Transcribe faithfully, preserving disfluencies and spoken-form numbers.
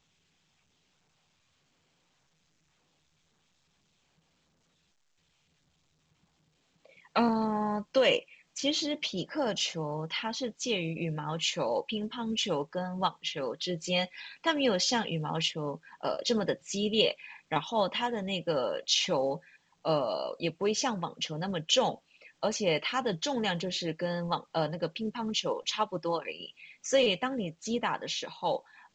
嗯，对，其实匹克球它是介于羽毛球、乒乓球跟网球之间，它没有像羽毛球呃这么的激烈，然后它的那个球呃也不会像网球那么重，而且它的重量就是跟网呃那个乒乓球差不多而已，所以当你击打的时候。